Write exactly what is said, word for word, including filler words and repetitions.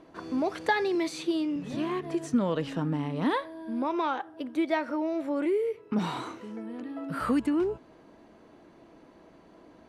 Mocht dat niet misschien? Jij hebt iets nodig van mij, hè? Mama, ik doe dat gewoon voor u. Oh, goed doen?